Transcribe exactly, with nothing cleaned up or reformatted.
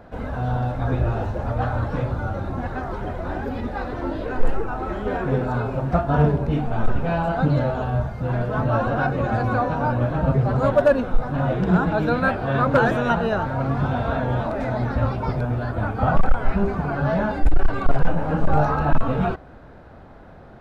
uh, kamera kamera cek oke, nah tempat baru booking. Nah ketika sudah sudah sudah ada apa tadi? Nah ini hasilnya apa? Hasilnya ya bisa pengambilan gambar itu sebenarnya